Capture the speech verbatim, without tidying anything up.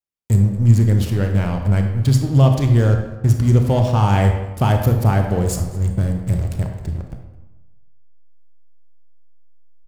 in music industry right now, and I just love to hear his beautiful, high, five foot five voice on anything, and I can't wait to hear that.